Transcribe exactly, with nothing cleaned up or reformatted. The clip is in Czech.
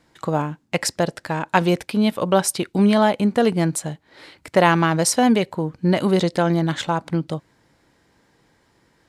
taková expertka a vědkyně v oblasti umělé inteligence, která má ve svém věku neuvěřitelně našlápnuto.